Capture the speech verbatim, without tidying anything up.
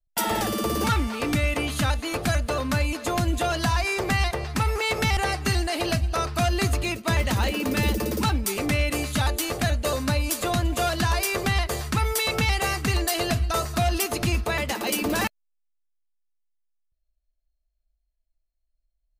Mummy मेरी शादी कर दो मई जून जुलाई में, मम्मी मेरा दिल नहीं लगता कॉलेज की पढ़ाई में। मम्मी मेरी शादी कर दो मई जून जुलाई में, मम्मी मेरा दिल नहीं लगता कॉलेज की पढ़ाई में।